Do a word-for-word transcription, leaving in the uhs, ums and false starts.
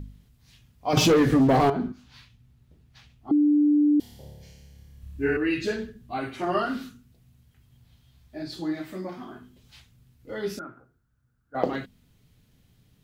I'll show you from behind. They're reaching, I turn, and swing it from behind. Very simple. Got my